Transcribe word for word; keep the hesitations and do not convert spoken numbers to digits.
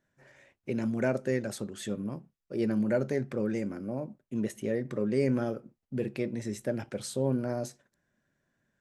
enamorarte de la solución, ¿no? Y enamorarte del problema, ¿no? Investigar el problema, ver qué necesitan las personas,